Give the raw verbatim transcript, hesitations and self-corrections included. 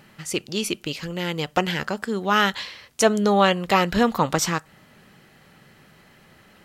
สิบ ยี่สิบ ปีข้างหน้าเนี่ยปัญหาก็คือว่าจำนวนการเพิ่มของประชากร